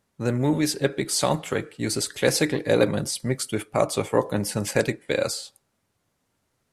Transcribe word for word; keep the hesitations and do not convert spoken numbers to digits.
The movie's epic soundtrack uses classical elements mixed with parts of rock and synthetic bass.